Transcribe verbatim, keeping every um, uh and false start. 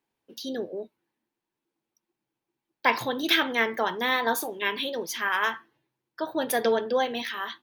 อยู่ที่หนู แต่คนที่ทำงานก่อนหน้า แล้วส่งงานให้หนูช้า ก็ควรจะโดนด้วยไหมคะ?